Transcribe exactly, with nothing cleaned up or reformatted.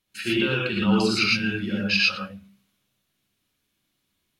Feder genauso schnell wie ein Stein.